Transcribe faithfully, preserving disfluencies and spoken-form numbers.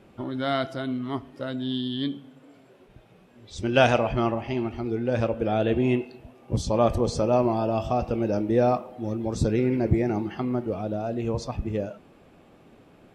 هداة مهتدين. بسم الله الرحمن الرحيم. الحمد لله رب العالمين، والصلاة والسلام على خاتم الأنبياء والمرسلين نبينا محمد وعلى آله وصحبه